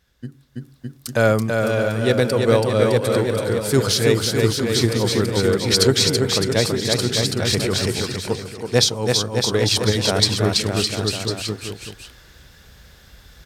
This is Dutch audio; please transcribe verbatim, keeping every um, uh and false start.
Um, uh, uh, jij bent ook wel, uh, je hebt ook, ook, ook veel geschreven, geschreven over de instructies, de kwaliteit van de instructies. Geef je ook lessen over, colleges, presentaties.